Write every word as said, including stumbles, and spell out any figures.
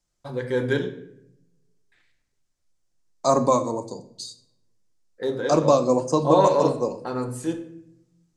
واحدة كده دل. اربع غلطات. ايه ده، ايه اربع الغلط؟ غلطات باربع حروف اه اه غلط. انا نسيت.